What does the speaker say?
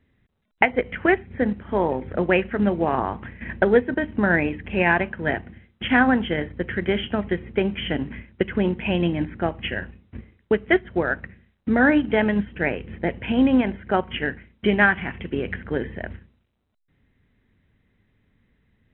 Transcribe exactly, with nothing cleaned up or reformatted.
As it twists and pulls away from the wall, Elizabeth Murray's chaotic lip challenges the traditional distinction between painting and sculpture. With this work, Murray demonstrates that painting and sculpture do not have to be exclusive.